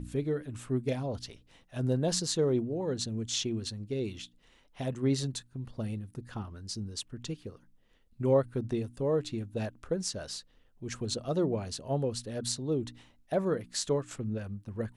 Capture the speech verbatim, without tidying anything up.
vigor, and frugality, and the necessary wars in which she was engaged, had reason to complain of the commons in this particular. Nor could the authority of that princess, which was otherwise almost absolute, ever extort from them the requisite